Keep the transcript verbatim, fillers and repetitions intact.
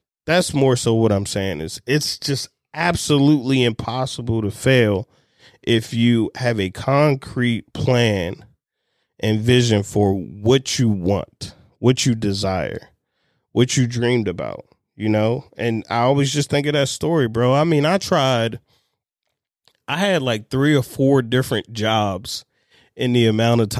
That's more so what I'm saying is it's just absolutely impossible to fail if you have a concrete plan and vision for what you want, what you desire, what you dreamed about, you know? And I always just think of that story, bro. I mean, I tried, I had like three or four different jobs in the amount of